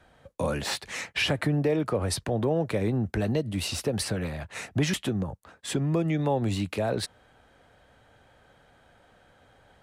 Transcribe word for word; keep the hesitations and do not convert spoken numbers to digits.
Holst. Chacune d'elles correspond donc à une planète du système solaire. Mais justement, ce monument musical